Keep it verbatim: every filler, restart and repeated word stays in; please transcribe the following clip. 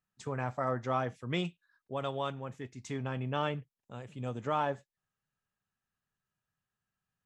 two and a half hour drive for me. one oh one, one fifty-two, ninety-nine. Uh, if you know the drive.